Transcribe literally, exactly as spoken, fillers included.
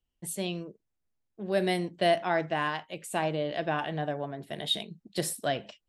seeing women that are that excited about another woman finishing, just like